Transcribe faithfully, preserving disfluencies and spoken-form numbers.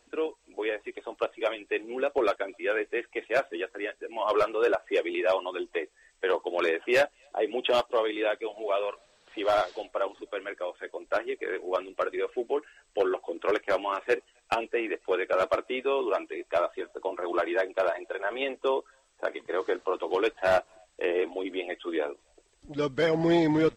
voy a decir que son prácticamente nulas por la cantidad de test que se hace. Ya estaríamos hablando de la fiabilidad o no del test. Pero como le decía, hay mucha más probabilidad que un jugador, si va a comprar un supermercado, se contagie que jugando un partido de fútbol, por los controles que vamos a hacer antes y después de cada partido, durante cada cierto, con regularidad en cada entrenamiento. O sea que creo que el protocolo está eh, muy bien estudiado. Los veo muy muy